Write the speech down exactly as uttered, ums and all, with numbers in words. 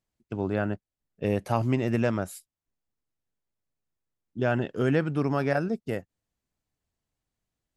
yani e, tahmin edilemez. Yani öyle bir duruma geldi ki